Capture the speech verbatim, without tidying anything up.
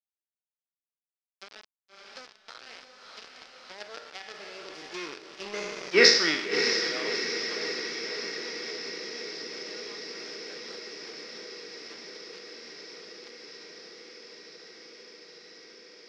History.